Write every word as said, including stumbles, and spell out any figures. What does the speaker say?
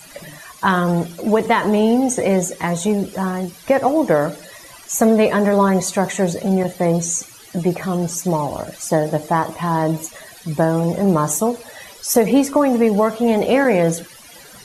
Um, what that means is as you uh, get older, some of the underlying structures in your face become smaller. So the fat pads, bone, and muscle. So he's going to be working in areas